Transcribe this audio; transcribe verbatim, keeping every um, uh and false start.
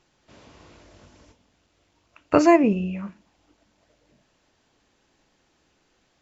Позови ее.